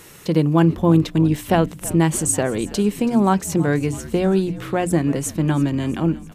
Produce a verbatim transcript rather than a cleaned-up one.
At one point when you felt it's necessary? Do you think in Luxembourg is very present this phenomenon?